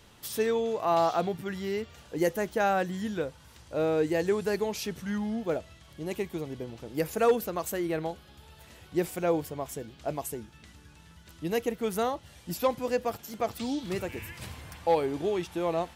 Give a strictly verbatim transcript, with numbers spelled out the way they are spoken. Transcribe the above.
Seo à, à Montpellier, il y a Taka à Lille, il euh, y a Léo Dagan je sais plus où, voilà. Il y en a quelques-uns des Belmonts quand même. Il y a Flaos à Marseille également. Il y a Flaos à Marseille, à Marseille. Il y en a quelques-uns, ils sont un peu répartis partout, mais t'inquiète. Oh et le gros Richter là.